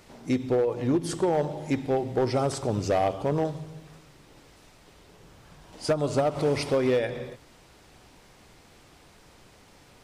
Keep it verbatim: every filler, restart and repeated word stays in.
i po ljudskom i po božanskom zakonu, samo zato što je